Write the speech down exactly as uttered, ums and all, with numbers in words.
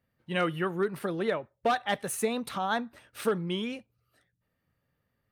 you know, you're rooting for Leo. But at the same time, for me,